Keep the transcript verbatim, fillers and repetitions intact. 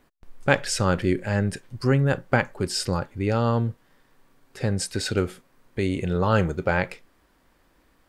back to side view and bring that backwards slightly. The arm tends to sort of be in line with the back.